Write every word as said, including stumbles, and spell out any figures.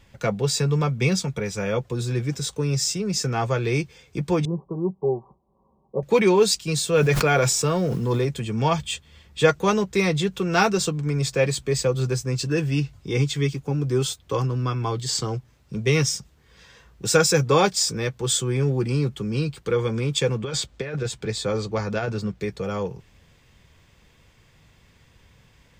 acabou sendo uma bênção para Israel, pois os levitas conheciam e ensinavam a lei e podiam instruir o povo. É curioso que em sua declaração no leito de morte, Jacó não tenha dito nada sobre o ministério especial dos descendentes de Levi, e a gente vê que como Deus torna uma maldição em bênção. Os sacerdotes, né, possuíam o Urim e o Tumim, que provavelmente eram duas pedras preciosas guardadas no peitoral